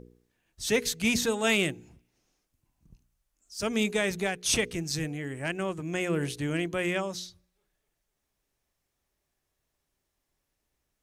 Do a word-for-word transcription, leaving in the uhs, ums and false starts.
Six geese a-laying. Some of you guys got chickens in here. I know the mailers do. Anybody else?